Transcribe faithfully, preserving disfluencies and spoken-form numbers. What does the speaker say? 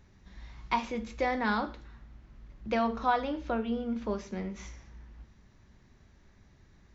As it turned out, they were calling for reinforcements.